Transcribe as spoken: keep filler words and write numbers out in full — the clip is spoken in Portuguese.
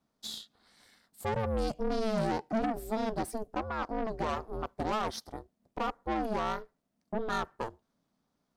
Foram me, me levando assim para um lugar, uma pilastra, para apoiar o mapa.